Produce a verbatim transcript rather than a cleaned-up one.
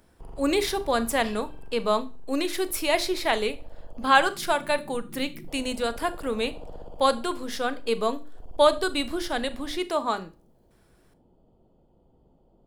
ঊনিশশো পঞ্চান্ন এবং ঊনিশশো ছিয়াশি সালে ভারত সরকার কর্তৃক তিনি যথাক্রমে পদ্মভূষণ এবং পদ্মবিভূষণে ভূষিত হন।